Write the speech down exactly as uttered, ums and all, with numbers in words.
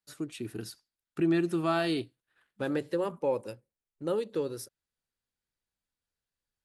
frutíferas. Primeiro tu vai, vai meter uma poda. Não em todas.